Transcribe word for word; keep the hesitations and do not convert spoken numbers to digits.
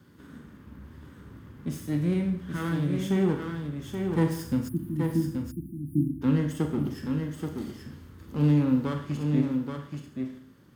İstediğim herhangi bir şey yok. Test sıkıntısı, test sıkıntısı. Onu yüksek oluşu, onu yüksek oluşu. Onun yanında hiç, onun yanında hiçbir